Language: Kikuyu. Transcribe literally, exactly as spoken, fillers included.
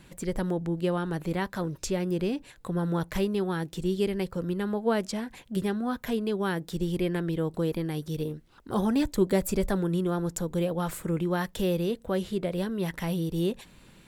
Tireta mũmbunge wa Mathira kaunti ya Nyeri kuma mwaka-inĩ wa ngiri igĩrĩ na ikũmi na mũgwanja nginya mwaka-inĩ wa ngiri igĩrĩ na mĩrongo ĩrĩ na igĩrĩ. Oho nĩ atungatire ta mũnini wa mũtongoria wa bũrũri wa kerĩ kwa ihinda rĩa mĩaka ĩrĩ.